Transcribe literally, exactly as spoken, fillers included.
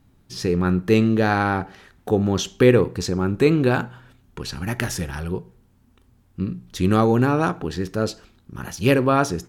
se mantenga como espero que se mantenga, pues habrá que hacer algo. ¿Mm? Si no hago nada, pues estas malas hierbas,